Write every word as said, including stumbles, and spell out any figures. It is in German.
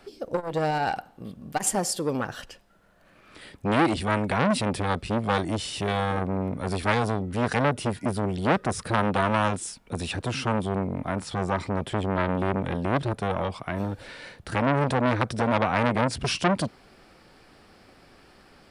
Oder was hast du gemacht? Nee, ich war gar nicht in Therapie, weil ich, ähm, also ich war ja so wie relativ isoliert. Das kam damals, also ich hatte schon so ein, zwei Sachen natürlich in meinem Leben erlebt, hatte auch eine Trennung hinter mir, hatte dann aber eine ganz bestimmte